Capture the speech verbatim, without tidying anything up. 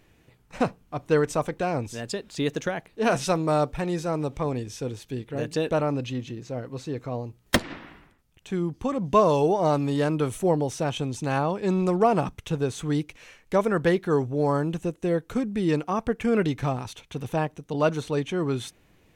Up there at Suffolk Downs. That's it. See you at the track. Yeah, some uh, pennies on the ponies, so to speak, right? That's it. Bet on the G Gs. All right, we'll see you, Colin. To put a bow on the end of formal sessions now, in the run-up to this week, Governor Baker warned that there could be an opportunity cost to the fact that the legislature was